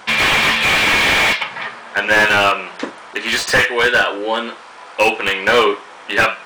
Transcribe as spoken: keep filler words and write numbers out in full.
And then um, if you just take away that one opening note, you have